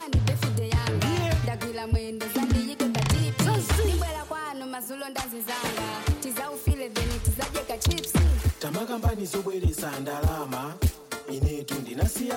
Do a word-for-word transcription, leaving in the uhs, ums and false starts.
Dagula mwendo zambi yiko katipi Nimbwela kwano mazulo ndazi zanga Tiza ufile veni tizaje ka chipsi Tamaka mbani zobwele sa ndalama Inetu ndinasi